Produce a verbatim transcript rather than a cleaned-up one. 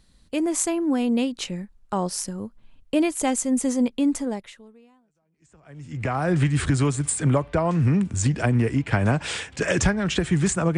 In the same way, nature, also, in its essence, is an intellectual reality. Ist doch eigentlich egal, wie die Frisur sitzt im Lockdown, hm? Sieht einen ja eh keiner. Tanja und Steffi wissen aber